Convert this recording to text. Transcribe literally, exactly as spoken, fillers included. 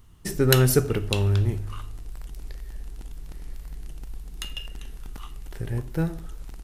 Liste da ne са препълнени. Трета.